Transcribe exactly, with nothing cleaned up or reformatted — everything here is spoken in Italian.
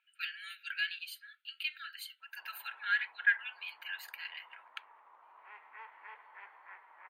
Quel nuovo organismo in che modo si è potuto formare gradualmente lo scheletro?